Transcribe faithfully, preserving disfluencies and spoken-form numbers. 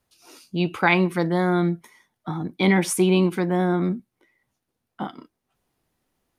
you praying for them, um, interceding for them, um,